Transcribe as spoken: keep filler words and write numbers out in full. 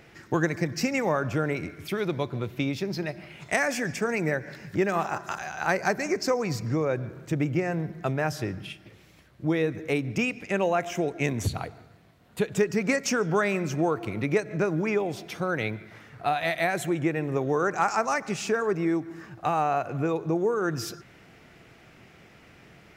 We're going to continue our journey through the book of Ephesians. And as you're turning there, you know, I, I, I think it's always good to begin a message with a deep intellectual insight, to, to, to get your brains working, to get the wheels turning uh, as we get into the Word. I, I'd like to share with you uh, the, the words